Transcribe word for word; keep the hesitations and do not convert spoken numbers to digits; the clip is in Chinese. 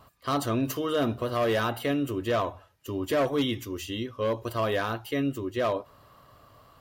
他曾出任葡萄牙天主教主教会议主席和葡萄牙天主教